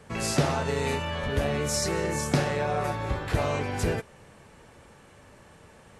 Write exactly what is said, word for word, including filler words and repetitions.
Exotic places they are cultivated.